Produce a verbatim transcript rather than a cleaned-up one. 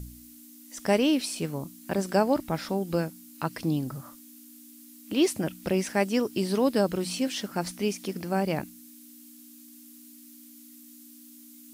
Скорее всего, разговор пошел бы о книгах. Лиснер происходил из рода обрусевших австрийских дворян.